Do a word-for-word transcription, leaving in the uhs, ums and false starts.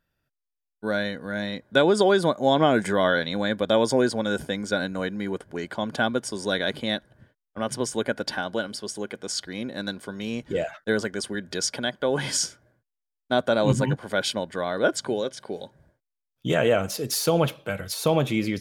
Right, right. That was always one, well, I'm not a drawer anyway, but that was always one of the things that annoyed me with Wacom tablets was like I can't I'm not supposed to look at the tablet, I'm supposed to look at the screen, and then for me, yeah. there was like this weird disconnect always. Not that I was mm-hmm. like a professional drawer, but that's cool, that's cool. Yeah, yeah, it's it's so much better. It's so much easier